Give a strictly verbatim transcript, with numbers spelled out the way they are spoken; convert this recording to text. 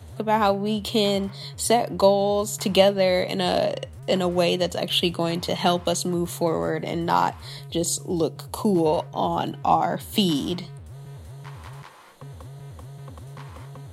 about how we can set goals together in a in a way that's actually going to help us move forward and not just look cool on our feed.